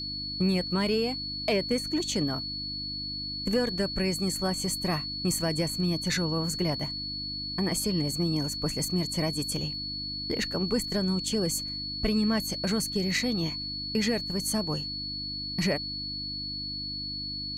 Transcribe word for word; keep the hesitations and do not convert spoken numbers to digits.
«Нет, Мария, это исключено», — твердо произнесла сестра, не сводя с меня тяжелого взгляда. Она сильно изменилась после смерти родителей. Слишком быстро научилась принимать жесткие решения и жертвовать собой. Жертв...